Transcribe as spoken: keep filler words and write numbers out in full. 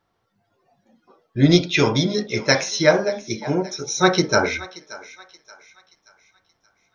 L'unique turbine est axiale et compte cinq étages.